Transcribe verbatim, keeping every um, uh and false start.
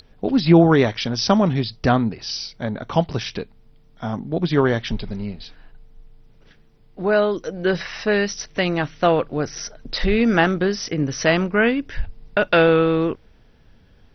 What was your reaction as someone who's done this and accomplished it? Um, what was your reaction to the news? Well, the first thing I thought was two members in the same group. Uh-oh.